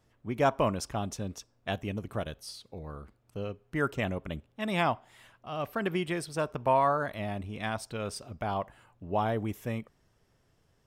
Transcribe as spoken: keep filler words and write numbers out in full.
We got bonus content at the end of the credits, or the beer can opening. Anyhow, a friend of E J's was at the bar, and he asked us about why we think